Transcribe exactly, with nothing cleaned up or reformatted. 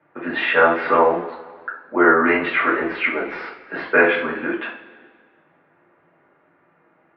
of his chansons were arranged for instruments, especially lute.